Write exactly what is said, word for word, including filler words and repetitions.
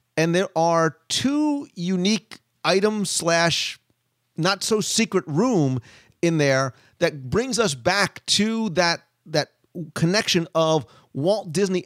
And there are two unique items slash not so secret room in there that brings us back to that, that connection of Walt Disney